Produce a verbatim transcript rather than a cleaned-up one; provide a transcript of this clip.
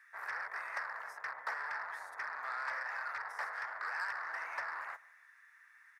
There is a ghost in my house rattling.